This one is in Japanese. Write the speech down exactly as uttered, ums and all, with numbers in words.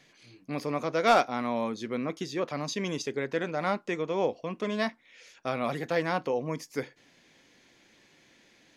もうその方が、あの、自分の記事を楽しみにしてくれてるんだなっていうことを、本当にね、あの、ありがたいなと思いつつ、